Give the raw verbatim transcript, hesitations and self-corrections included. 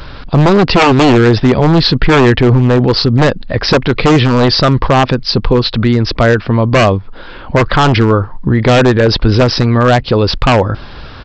A military leader is the only superior to whom they will submit, except occasionally some prophet supposed to be inspired from above, or conjurer regarded as possessing miraculous power.